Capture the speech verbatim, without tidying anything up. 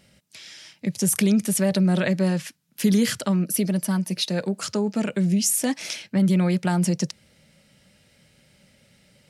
Ob das gelingt, das werden wir eben vielleicht am siebenundzwanzigsten Oktober wissen, wenn die neuen Pläne sollten